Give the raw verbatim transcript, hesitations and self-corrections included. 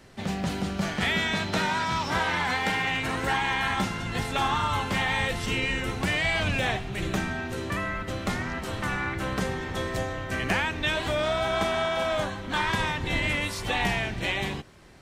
And I'll hang around as long as you will let me. And I never